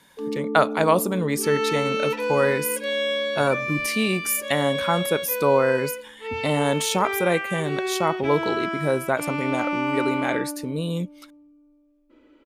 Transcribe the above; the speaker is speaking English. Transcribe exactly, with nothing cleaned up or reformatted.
Oh, I've also been researching, of course, uh, boutiques and concept stores and shops that I can shop locally because that's something that really matters to me.